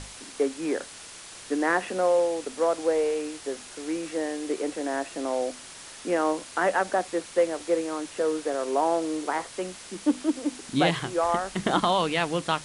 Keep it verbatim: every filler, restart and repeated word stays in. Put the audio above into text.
a year. The national, the Broadway, the Parisian, the international. You know, I, I've got this thing of getting on shows that are long-lasting, like yeah. P R. Oh, yeah, we'll talk